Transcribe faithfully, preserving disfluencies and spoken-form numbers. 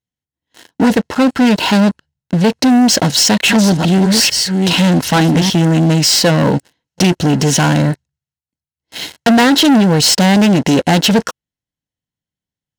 With appropriate help, victims of sexual abuse can find the healing they so deeply desire. Imagine you are standing at the edge of a cliff.